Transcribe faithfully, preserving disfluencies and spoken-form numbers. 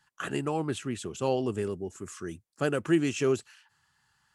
an enormous resource, all available for free. Find our previous shows